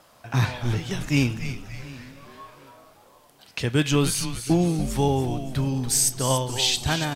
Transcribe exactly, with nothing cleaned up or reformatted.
اهل یقین که به جز او و دوست داشتن